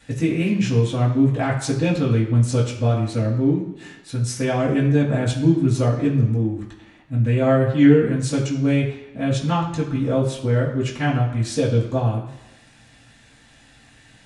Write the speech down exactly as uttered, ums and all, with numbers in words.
If the angels are moved accidentally when such bodies are moved, since they are in them as movers are in the moved, and they are here in such a way as not to be elsewhere, which cannot be said of God.